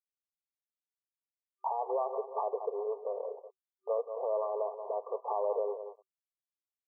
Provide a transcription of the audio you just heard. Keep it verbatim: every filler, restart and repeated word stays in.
Havelock is part of the New Bird, North Carolina Metropolitan